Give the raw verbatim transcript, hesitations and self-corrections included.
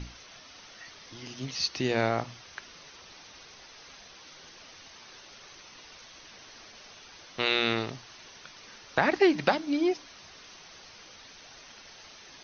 İlginçti ya. Hmm. Neredeydi? Ben niye